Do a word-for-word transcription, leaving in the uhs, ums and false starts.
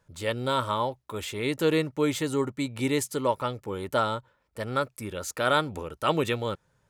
जेन्ना हांव कशेय तरेन पयशे जोडपी गिरेस्त लोकांक पळयतां तेन्ना तिरस्कारान भरता म्हजें मन.